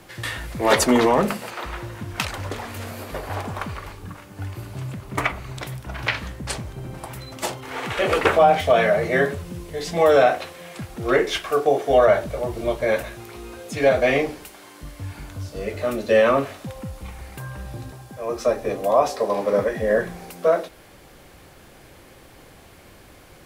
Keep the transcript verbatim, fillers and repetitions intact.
Let's move on. Hit with the flashlight right here. Here's some more of that rich purple fluorite that we've been looking at. See that vein? See, it comes down. It looks like they've lost a little bit of it here, but